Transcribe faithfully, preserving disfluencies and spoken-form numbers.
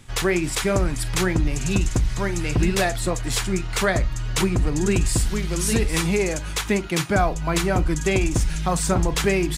Raise guns, bring the heat, bring the heat. Relapse off the street crack, we release. We release. Sitting here thinking about my younger days, how summer babes